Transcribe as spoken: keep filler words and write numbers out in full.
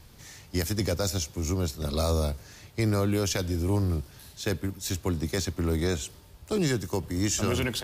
Για αυτή την κατάσταση που ζούμε στην Ελλάδα είναι όλοι όσοι αντιδρούν στις πολιτικές επιλογές των ιδιωτικοποιήσεων.